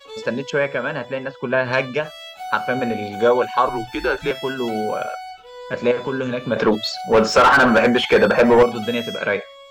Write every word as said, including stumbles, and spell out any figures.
استنيت شويه كمان هتلاقي الناس كلها هجه حرفيا من الجو الحر وكده، هتلاقي كله هتلاقي كله هناك متروس. والصراحه انا ما بحبش كده، بحب برضه الدنيا تبقى رايقه.